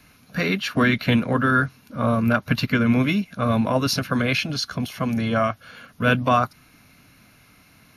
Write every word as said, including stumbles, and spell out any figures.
page where you can order um, that particular movie. Um, all this information just comes from the uh, Redbox